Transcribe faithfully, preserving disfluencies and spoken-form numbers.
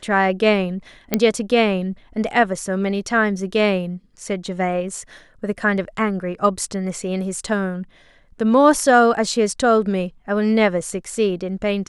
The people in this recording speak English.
"Try again, and yet again, and ever so many times again," said Gervase, with a kind of angry obstinacy in his tone. "The more so as she has told me I will never succeed in painting."